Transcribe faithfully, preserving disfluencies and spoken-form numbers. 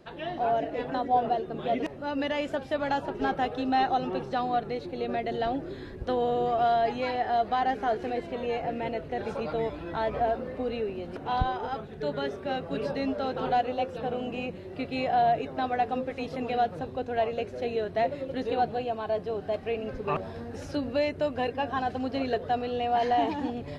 और इतना warm welcome किया। मेरा ये सबसे बड़ा सपना था कि मैं ओलंपिक्स जाऊं और देश के लिए मेडल लाऊं, तो ये बारह साल से मैं इसके लिए मेहनत कर रही थी, तो आज पूरी हुई है जी। अब तो बस कुछ दिन तो थोड़ा रिलैक्स करूंगी, क्योंकि इतना बड़ा कंपटीशन के बाद सबको थोड़ा रिलैक्स चाहिए होता है। फिर उसके बाद वही हमारा जो होता है ट्रेनिंग। सुबह सुबह तो घर का खाना तो मुझे नहीं लगता मिलने वाला है।